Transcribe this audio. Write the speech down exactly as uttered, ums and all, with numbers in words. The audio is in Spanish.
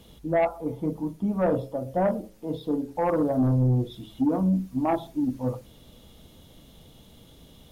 La Ejecutiva Estatal es el órgano de decisión más importante.